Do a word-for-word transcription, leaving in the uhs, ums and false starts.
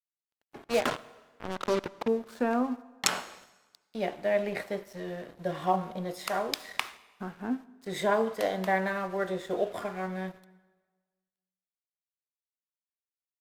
Ja. En een grote koelcel. Ja, daar ligt het, uh, de ham in het zout. Aha. Te zouten en daarna worden ze opgehangen